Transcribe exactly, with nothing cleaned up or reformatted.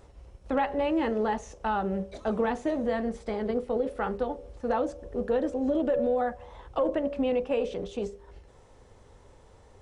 threatening and less um, aggressive than standing fully frontal. So that was good. It's a little bit more open communication. She's